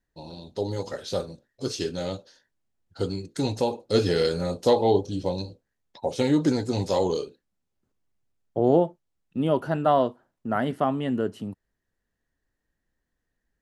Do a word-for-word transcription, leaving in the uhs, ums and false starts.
嗯，都没有改善，而且呢，很更糟，而且呢，糟糕的地方好像又变得更糟了。哦，你有看到哪一方面的情？